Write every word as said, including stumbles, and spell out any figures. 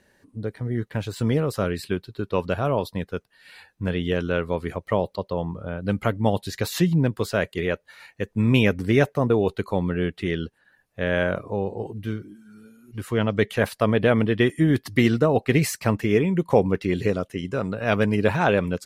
Då kan vi ju kanske summera oss här i slutet av det här avsnittet när det gäller vad vi har pratat om, den pragmatiska synen på säkerhet. Ett medvetande återkommer du till eh, och, och du, du får gärna bekräfta med det, men det är det utbilda och riskhantering du kommer till hela tiden, även i det här ämnet.